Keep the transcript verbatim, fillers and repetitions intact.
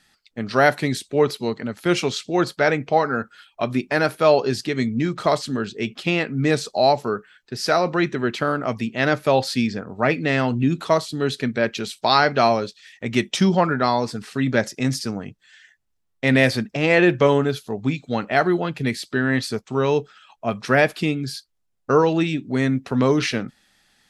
And DraftKings Sportsbook, an official sports betting partner of the N F L, is giving new customers a can't-miss offer to celebrate the return of the N F L season. Right now, new customers can bet just five dollars and get two hundred dollars in free bets instantly. And as an added bonus for week one, everyone can experience the thrill of DraftKings early win promotion.